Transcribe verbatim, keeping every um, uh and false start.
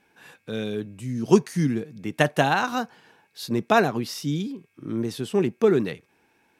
euh, du recul des Tatars. Ce n'est pas la Russie, mais ce sont les Polonais.